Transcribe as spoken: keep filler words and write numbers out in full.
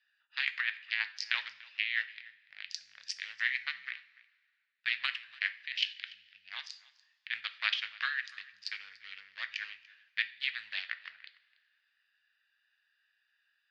High-bred cats seldom care for your guys unless they are very hungry. They much prefer fish to anything else, and the flesh of birds they consider a greater luxury than even that of rabbit.